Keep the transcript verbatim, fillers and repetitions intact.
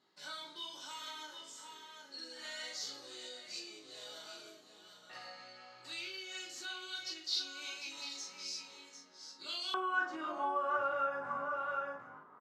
Humble hearts, let your will be done. We exalt you, Jesus. Lord, you are.